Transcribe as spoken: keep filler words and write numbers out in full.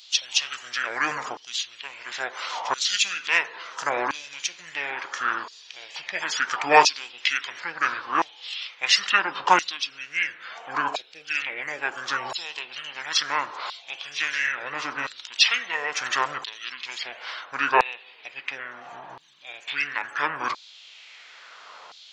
정착이 굉장히 어려움을 겪고 있습니다. 그래서 저희 세조이가 그런 어려움을 조금 더 이렇게 어, 극복할 수 있게 도와주려고 기획한 프로그램이고요. 어, 실제로 북한 시절 주민이 우리가 겉보기에는 언어가 굉장히 우수하다고 생각을 하지만 어, 굉장히 언어적인 그 차이가 존재합니다. 예를 들어서 우리가 어, 보통 어, 부인, 남편 뭐